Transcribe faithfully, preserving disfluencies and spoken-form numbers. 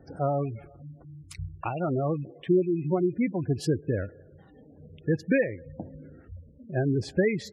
of, I don't know, two hundred twenty people could sit there. It's big. And the space